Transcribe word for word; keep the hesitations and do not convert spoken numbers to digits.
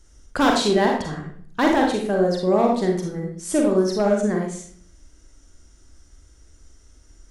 Caught you that time. I thought you fellows were all gentlemen, civil as well as nice.